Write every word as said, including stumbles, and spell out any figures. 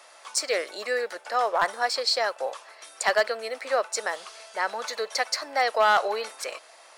칠일 일요일부터 완화 실시하고 자가격리는 필요 없지만 남호주 도착 첫날과 오일째